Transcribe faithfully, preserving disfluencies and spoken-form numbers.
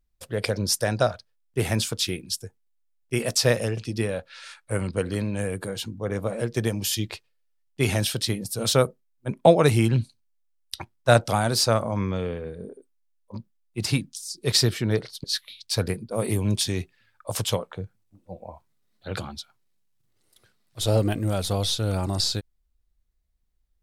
bliver kaldt en standard, det er hans fortjeneste. Det er at tage alle de der øh, Berlin, øh, whatever, alt det der musik, det er hans fortjeneste. Og så, men over det hele, der drejer det sig om, øh, om et helt exceptionelt talent og evnen til at fortolke over alle grænser. Og så havde man jo altså også, Anders,